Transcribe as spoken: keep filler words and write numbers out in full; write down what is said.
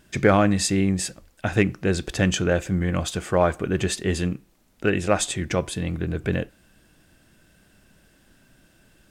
Behind the scenes, I think there's a potential there for Munoz to thrive, but there just isn't. His last two jobs in England have been at